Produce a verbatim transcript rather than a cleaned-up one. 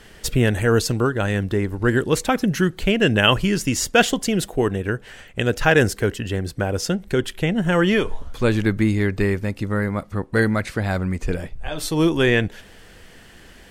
E S P N Harrisonburg, I am Dave Riggert. Let's talk to Drew Kanan now. He is the special teams coordinator and the tight ends coach at James Madison. Coach Kanan, how are you? Pleasure to be here, Dave. Thank you very much for, very much for having me today. Absolutely. And